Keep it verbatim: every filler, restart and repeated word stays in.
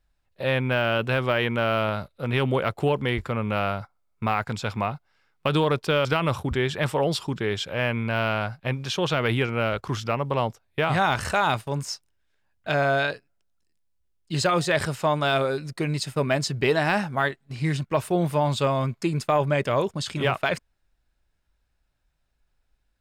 En uh, daar hebben wij een, uh, een heel mooi akkoord mee kunnen uh, maken, zeg maar. Waardoor het uh, dan goed is en voor ons goed is. En, uh, en zo zijn we hier in uh, Kroes-Danne beland. Ja. ja, gaaf. Want uh, je zou zeggen van uh, er kunnen niet zoveel mensen binnen. Hè? Maar hier is een plafond van zo'n tien, twaalf meter hoog. Misschien ja. wel vijftien.